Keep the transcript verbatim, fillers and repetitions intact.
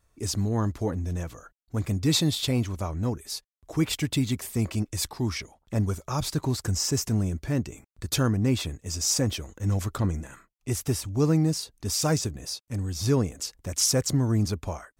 is more important than ever. When conditions change without notice, quick strategic thinking is crucial. And with obstacles consistently impending, determination is essential in overcoming them. It's this willingness, decisiveness, and resilience that sets Marines apart.